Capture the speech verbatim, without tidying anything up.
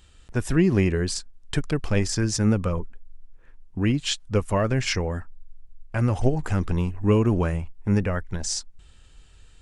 The three leaders took their places in the boat, reached the farther shore, and the whole company rowed away in the darkness.